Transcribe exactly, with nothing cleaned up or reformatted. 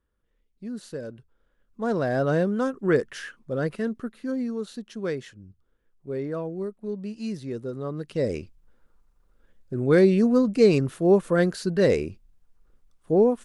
You said, "My lad, I am not rich, but I can procure you a situation where your work will be easier than on the quay, and where you will gain four francs a day. Four